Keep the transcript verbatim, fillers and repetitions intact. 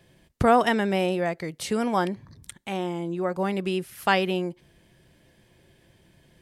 Pro M M A record two and one, and you are going to be fighting